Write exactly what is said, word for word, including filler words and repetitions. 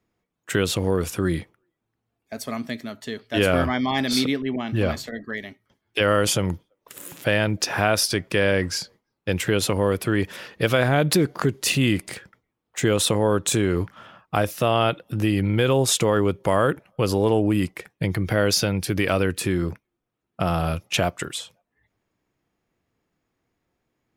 Treehouse of Horror three. That's what I'm thinking of too. That's yeah. where my mind immediately so, went yeah. when I started grading. There are some fantastic gags in Treehouse of Horror three. If I had to critique Treehouse of Horror two, I thought the middle story with Bart was a little weak in comparison to the other two uh, chapters.